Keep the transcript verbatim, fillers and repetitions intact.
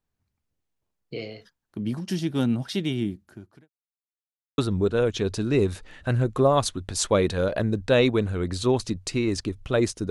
예. 그 미국 주식은 확실히 그 would urge her to live, and her glass would persuade her, and the day when her exhausted tears give place to the